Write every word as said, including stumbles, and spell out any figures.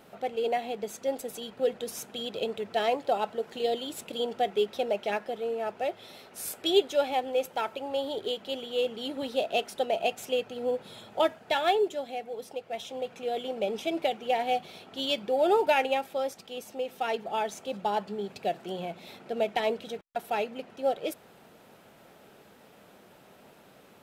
पर लेना है distance is equal to speed into time. तो आप लोग क्लियरली स्क्रीन पर देखिए मैं क्या कर रही हूँ। यहाँ पर स्पीड जो है हमने स्टार्टिंग में ही ए के लिए ली हुई है एक्स, तो मैं एक्स लेती हूँ, और टाइम जो है वो उसने क्वेश्चन में क्लियरली मेंशन कर दिया है कि ये दोनों गाड़ियाँ फर्स्ट केस में फाइव आवर्स के बाद मीट करती हैं। तो मैं टाइम की जगह फाइव लिखती हूँ और इस